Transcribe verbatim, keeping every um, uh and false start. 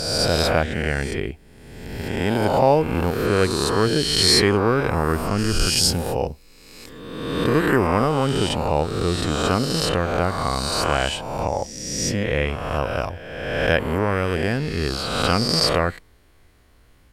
satisfaction guarantee. And all, you know, like, it's worth it. Just say the word, and I'll refund your purchase in full. To book your one-on-one coaching call, go to jonathans stark.com slash call. C A L L. That U R L again is jonathans stark.